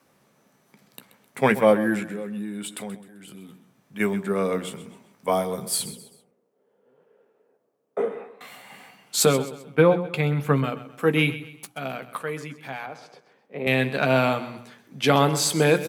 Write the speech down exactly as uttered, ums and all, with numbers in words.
twenty-five years of drug use, twenty years of dealing drugs and violence. So Bill came from a pretty uh, crazy past, and um, John Smith